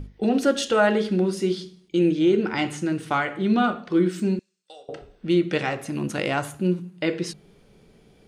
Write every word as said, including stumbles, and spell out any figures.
Umsatzsteuerlich muss ich in jedem einzelnen Fall immer prüfen, ob, wie bereits in unserer ersten Episode